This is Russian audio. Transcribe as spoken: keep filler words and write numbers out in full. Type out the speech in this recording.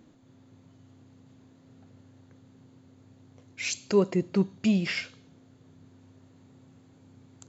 что ты тупишь